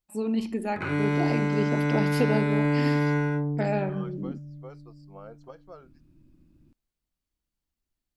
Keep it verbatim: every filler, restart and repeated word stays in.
so nicht gesagt wird eigentlich auf Deutsch oder so. Ja, ich weiß, Ähm, ich weiß, was du meinst. Manchmal